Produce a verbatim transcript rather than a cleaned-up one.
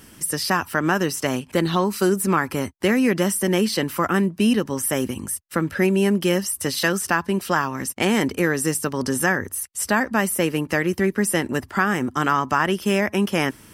to shop for Mother's Day than Whole Foods Market. They're your destination for unbeatable savings, from premium gifts to show-stopping flowers and irresistible desserts. Start by saving thirty-three percent with Prime on all body care and candles.